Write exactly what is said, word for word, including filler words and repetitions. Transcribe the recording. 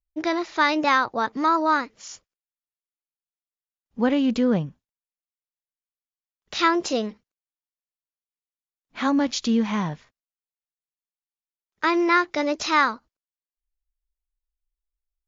I'm gonna find out what Ma wants. What are you doing? Counting. How much do you have? I'm not gonna tell.